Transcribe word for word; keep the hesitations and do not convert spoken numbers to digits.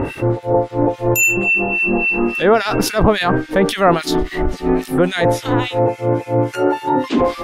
Et voilà, c'est la première. Thank you very much. Good night. Bye.